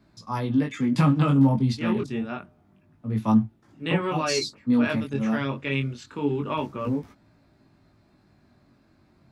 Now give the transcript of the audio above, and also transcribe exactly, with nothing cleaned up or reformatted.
I literally don't know the Mob Easter. Yeah, we'll do that. That'll be fun. Nearer, oh, like, whatever the Trout game's called. Oh, God.